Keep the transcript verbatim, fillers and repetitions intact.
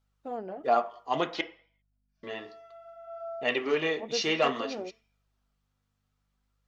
Sonra? Ya ama ke- yani, yani böyle O da şeyle çok kötü anlaşmış. mü?